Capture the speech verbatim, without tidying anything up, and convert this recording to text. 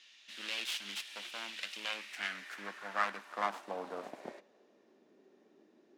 Manipulation is performed at load time through a provided class loader.